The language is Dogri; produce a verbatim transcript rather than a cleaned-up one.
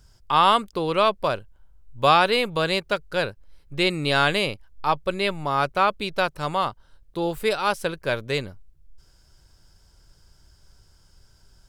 आमतौरा पर बाह्रें ब'रें तक्कर दे ञ्याणे अपने माता-पिता थमां तोह्‌फे हासल करदे न।